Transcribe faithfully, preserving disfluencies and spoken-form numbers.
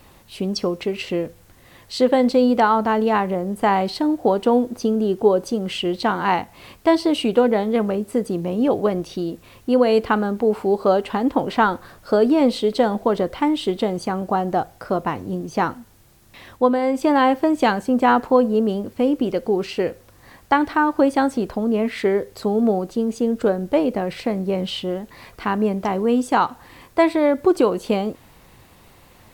寻求支持。十分之一的澳大利亚人在生活中经历过进食障碍，但是许多人认为自己没有问题，因为他们不符合传统上和厌食症或者贪食症相关的刻板印象。我们先来分享新加坡移民菲比的故事。当他回想起童年时祖母精心准备的盛宴时，他面带微笑。但是不久前，